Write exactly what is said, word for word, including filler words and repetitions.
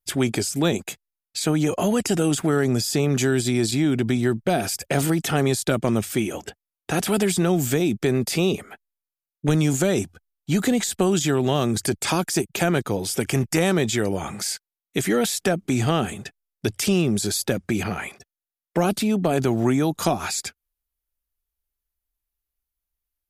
its weakest link. So you owe it to those wearing the same jersey as you to be your best every time you step on the field. That's why there's no vape in team. When you vape, you can expose your lungs to toxic chemicals that can damage your lungs. If you're a step behind, the team's a step behind. Brought to you by The Real Cost.